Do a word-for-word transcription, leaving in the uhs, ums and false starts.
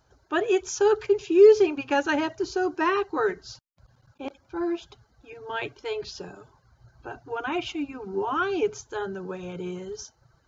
But it's so confusing because I have to sew backwards. At first, you might think so, but when I show you why it's done the way it is,